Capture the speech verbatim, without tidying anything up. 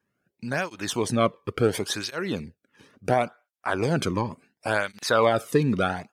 No, this was not a perfect cesarean, but I learned a lot. Um, so I think that